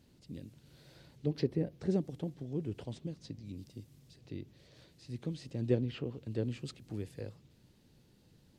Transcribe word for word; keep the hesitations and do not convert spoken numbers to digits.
Donc c'était très important pour eux de transmettre cette dignité. C'était, c'était comme si c'était un dernier chose, un dernier chose qu'ils pouvaient faire.